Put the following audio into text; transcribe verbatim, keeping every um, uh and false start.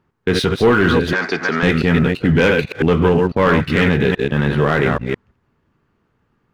His supporters attempted to make him the Quebec Liberal Party candidate in his riding.